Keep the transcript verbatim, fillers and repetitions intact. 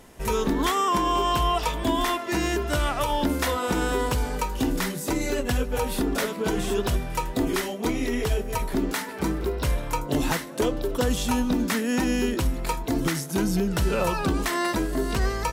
الروح مو بتعوفك زين ابشر ابشرك يومي ذكرك وحتى ابقى شنبيك بس تزيد عطرك